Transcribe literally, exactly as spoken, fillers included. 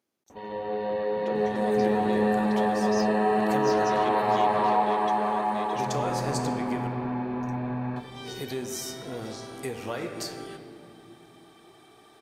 The choice has to be given. It is uh, a right